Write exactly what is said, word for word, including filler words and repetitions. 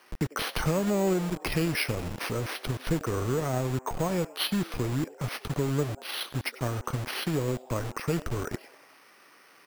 External indications as to vigor are required chiefly as to the limbs, which are concealed by drapery.